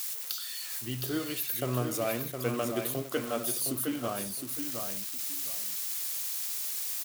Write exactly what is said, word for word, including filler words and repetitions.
Wie töricht kann man sein, wenn man betrunken hat zu viel Wein.